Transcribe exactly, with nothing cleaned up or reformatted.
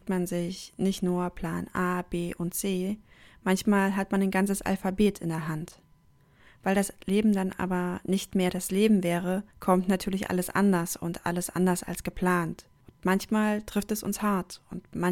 man sich nicht nur Plan A, B und C, manchmal hat man ein ganzes Alphabet in der Hand. Weil das Leben dann aber nicht mehr das Leben wäre, kommt natürlich alles anders und alles anders als geplant. Manchmal trifft es uns hart und manchmal